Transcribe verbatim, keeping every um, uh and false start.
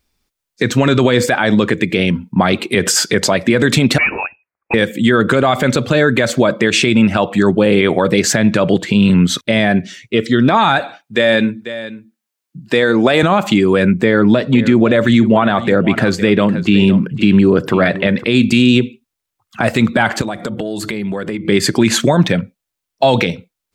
It's one of the ways that I look at the game, Mike. It's it's like the other team tells you, if you're a good offensive player, guess what? They're shading help your way, or they send double teams. And if you're not, then then they're laying off you and they're letting you do whatever you want out there because they don't deem deem you a threat. And A D, I think back to like the Bulls game where they basically swarmed him all game.